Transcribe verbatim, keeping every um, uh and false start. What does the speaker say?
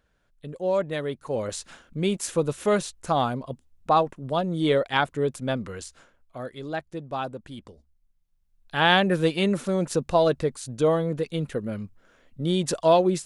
An ordinary course meets for the first time about one year after its members are elected by the people, and the influence of politics during the interim needs always